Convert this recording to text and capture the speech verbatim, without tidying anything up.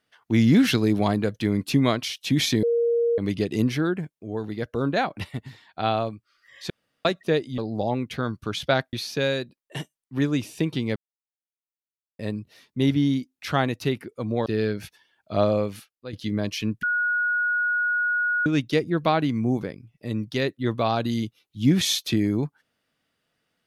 we usually wind up doing too much too soon, and we get injured or we get burned out. um, so I like that you know, long-term perspective. You said really thinking of and maybe trying to take a more active of, like you mentioned, really get your body moving and get your body used to